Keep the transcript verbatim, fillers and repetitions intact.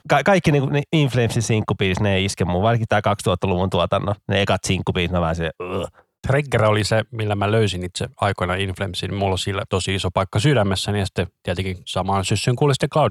ka- kaikki niin, niin In Flamesin sinkkubiisit, ne ei iske mun. Varsinkin tää kaksituhattaluvun tuotannon. Ne ekat sinkkubiisit, ne vähän se... Uh. Trigger oli se, millä mä löysin itse aikoina In Flamesin. Mulla on sillä tosi iso paikka sydämessäni ja sitten tietenkin samaan syssyn kuuli sitten Cloud